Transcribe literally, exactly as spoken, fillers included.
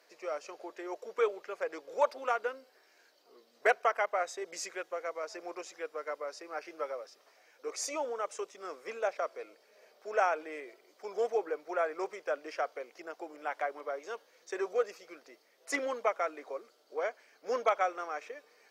Situation côté yo couper route là fait de gros trous là-dedans. Bête pas capable passer, bicyclette pas capable passer, motocyclette pas capable passer, machine pas capable passer. Donc si on a sorti dans ville La Chapelle pour aller pour le gros problème pour aller à l'hôpital de Chapelle qui dans commune La Caille par exemple, c'est de grosses difficultés. Si moun pas à l'école, ouais, moun pas à dans marché,